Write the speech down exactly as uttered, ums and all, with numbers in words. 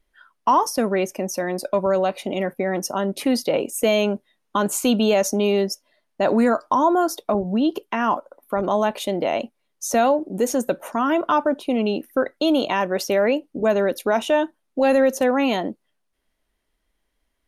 also raised concerns over election interference on Tuesday, saying on C B S News that we are almost a week out from Election Day. So this is the prime opportunity for any adversary, whether it's Russia, whether it's Iran,